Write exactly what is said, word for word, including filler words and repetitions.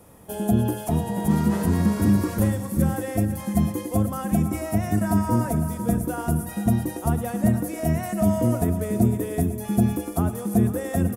Te buscaré por mar y tierra, y si tú estás allá en el cielo, le pediré a Dios eterno.